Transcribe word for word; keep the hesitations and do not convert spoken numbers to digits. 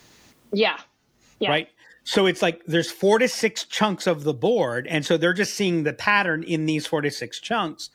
Yeah. Yeah. Right. So it's like there's four to six chunks of the board. And so they're just seeing the pattern in these four to six chunks.